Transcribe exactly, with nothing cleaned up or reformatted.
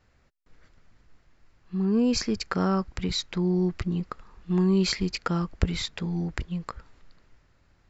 мыслить как преступник мыслить как преступник